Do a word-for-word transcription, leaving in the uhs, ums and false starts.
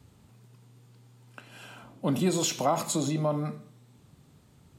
Und Jesus sprach zu Simon: